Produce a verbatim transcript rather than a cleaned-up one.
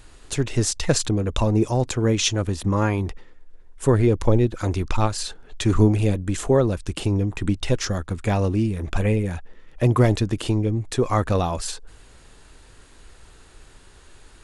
answered his testament upon the alteration of his mind, for he appointed Antipas, to whom he had before left the kingdom, to be tetrarch of Galilee and Perea, and granted the kingdom to Archelaus.